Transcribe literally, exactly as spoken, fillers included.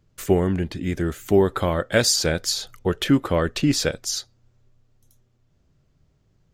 formed into either four-car S sets or two-car T sets.